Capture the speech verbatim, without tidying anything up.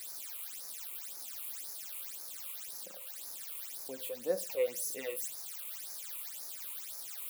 which in this case is